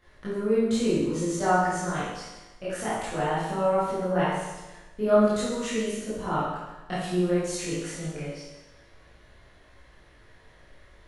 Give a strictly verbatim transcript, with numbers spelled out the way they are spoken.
And the room, too, was as dark as night, except where, far off in the west, beyond the tall trees of the park, a few red streaks lingered.